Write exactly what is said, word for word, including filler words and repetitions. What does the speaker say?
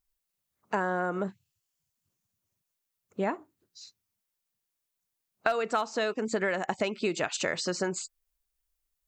Um, yeah. Oh, it's also considered a, a thank you gesture. So since